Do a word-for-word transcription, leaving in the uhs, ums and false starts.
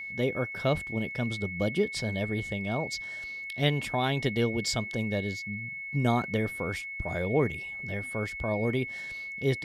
they are cuffed when it comes to budgets and everything else, and trying to deal with something that is not their first priority. Their first priority is